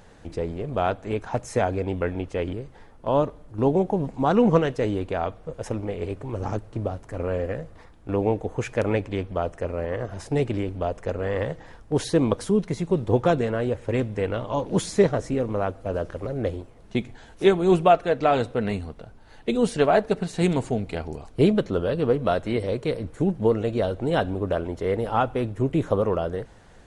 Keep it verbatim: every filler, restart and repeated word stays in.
चाहिए, बात एक हद से आगे नहीं बढ़नी चाहिए और लोगों को मालूम होना चाहिए कि आप असल में एक मजाक की बात कर रहे हैं, लोगों को खुश करने के लिए एक बात कर रहे हैं, हंसने के लिए एक बात कर रहे हैं, उससे मकसूद किसी को धोखा देना या फरेब देना और उससे हंसी और मजाक पैदा करना नहीं है। ठीक है, ये उस बात का इतलाक इस पर नहीं होता, लेकिन उस रिवायत का फिर सही मफहूम क्या हुआ? यही मतलब है कि भाई बात यह है कि झूठ बोलने की आदत नहीं आदमी को डालनी चाहिए। यानी आप एक झूठी खबर उड़ा दें